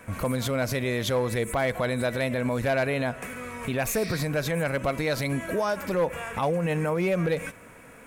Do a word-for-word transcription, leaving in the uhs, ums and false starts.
Comenzó una serie de shows de Páez cuarenta treinta en el Movistar Arena y las seis presentaciones repartidas en cuatro aún en noviembre.